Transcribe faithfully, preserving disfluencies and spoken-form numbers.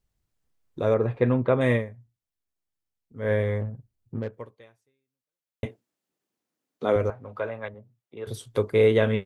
La verdad es que nunca me, me, me porté así. La verdad, nunca le engañé. Y resultó que ella a mí